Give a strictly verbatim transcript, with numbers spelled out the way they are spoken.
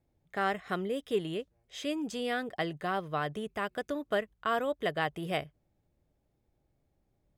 Car हमले के लिए शिनजियांग अलगाववादी ताकतों पर आरोप लगाती है।